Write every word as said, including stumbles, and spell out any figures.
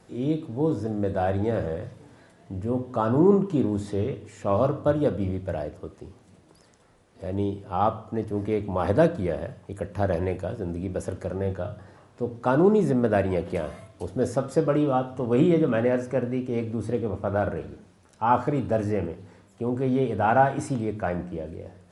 एक वो जिम्मेदारियां हैं जो कानून की रूह से शौहर पर या बीवी पर आयद होती हैं। यानी आपने चूँकि एक माहिदा किया है इकट्ठा रहने का, ज़िंदगी बसर करने का, तो कानूनी जिम्मेदारियां क्या हैं? उसमें सबसे बड़ी बात तो वही है जो मैंने अर्ज़ कर दी कि एक दूसरे के वफादार रहिए आखिरी दर्जे में, क्योंकि ये इदारा इसीलिए कायम किया गया है।